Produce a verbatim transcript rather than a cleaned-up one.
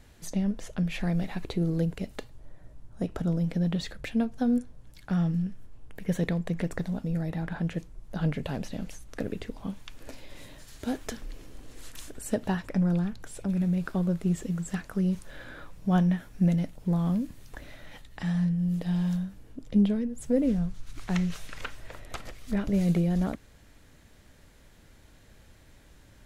stamps. I'm sure I might have to link it, like put a link in the description of them, um, because I don't think it's going to let me write out a hundred, a hundred timestamps. It's going to be too long. But sit back and relax. I'm going to make all of these exactly one minute long, and uh, enjoy this video. I've got the idea, not